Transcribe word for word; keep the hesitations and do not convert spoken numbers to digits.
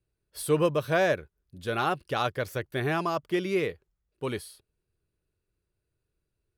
صبح بخیر، جناب۔ کیا کر سکتے ہیں ہم آپ کے لیے؟ (پولیس)